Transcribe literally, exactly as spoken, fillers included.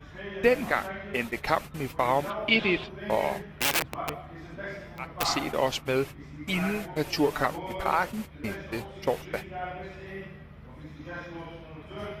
Dengang endte kampen i Farum et et, og andre set også med, inden returkampen i Parken endte torsdag.